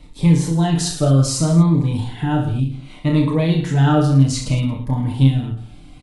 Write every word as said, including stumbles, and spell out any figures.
His legs felt suddenly heavy, and a great drowsiness came upon him.